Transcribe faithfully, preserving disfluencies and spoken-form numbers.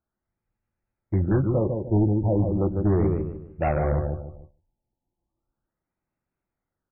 Is this that same page look good, by the way?